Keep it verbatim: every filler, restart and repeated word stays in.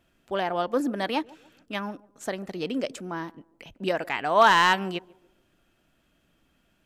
populer. Walaupun sebenarnya yang sering terjadi nggak cuma Bjorka doang gitu.